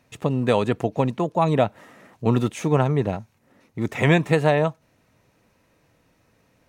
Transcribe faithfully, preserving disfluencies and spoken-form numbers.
싶었는데 어제 복권이 또 꽝이라 오늘도 출근합니다. 이거 대면 퇴사예요?